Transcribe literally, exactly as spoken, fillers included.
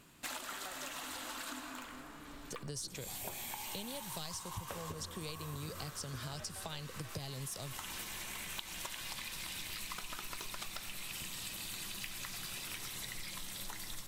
This trip. Any advice for performers creating new acts on how to find the balance of